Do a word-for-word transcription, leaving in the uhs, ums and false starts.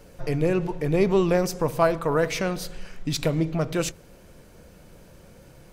Enable, enable lens profile corrections, iskamic Mateos.